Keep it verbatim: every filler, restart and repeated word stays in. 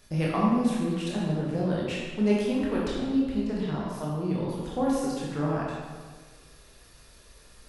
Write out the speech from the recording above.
They had almost reached another village when they came to a tiny painted house on wheels with horses to draw it.